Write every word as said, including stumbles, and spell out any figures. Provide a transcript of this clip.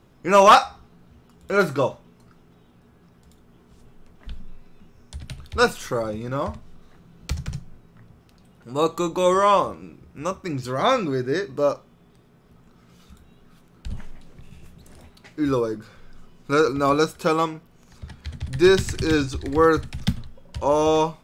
You know what? Let's go. Let's try, you know? What could go wrong? Nothing's wrong with it, but... Eloig. Let, now let's tell them this is worth all